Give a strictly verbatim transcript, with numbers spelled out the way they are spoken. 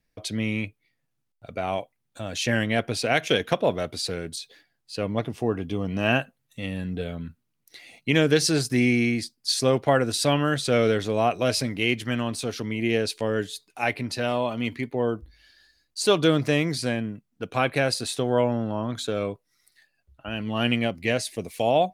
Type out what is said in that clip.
to me about uh, sharing episodes, actually a couple of episodes. So I'm looking forward to doing that. And, um, you know, this is the slow part of the summer, so there's a lot less engagement on social media as far as I can tell. I mean, people are still doing things and the podcast is still rolling along. So I'm lining up guests for the fall.